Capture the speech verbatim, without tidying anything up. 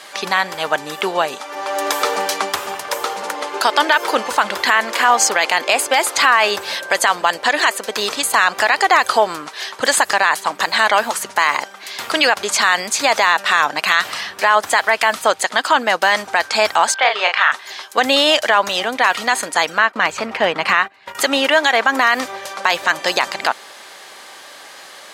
ที่นั่นในวันนี้ด้วยขอต้อนรับคุณผู้ฟังทุกท่านเข้าสู่รายการ เอส บี เอส ไทยประจำวันพฤหัสบดีที่สามกรกฎาคมพุทธศักราชสองพันห้าร้อยหกสิบแปดคุณอยู่กับดิฉันชยดาพาวนะคะเราจัดรายการสดจากนครเมลเบิร์นประเทศออสเตรเลียค่ะวันนี้เรามีเรื่องราวที่น่าสนใจมากมายเช่นเคยนะคะจะมีเรื่องอะไรบ้างนั้นไปฟังตัวอย่างกันก่อน